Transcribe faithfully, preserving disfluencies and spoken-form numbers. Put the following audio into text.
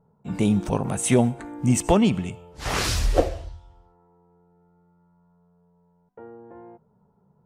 de información disponible.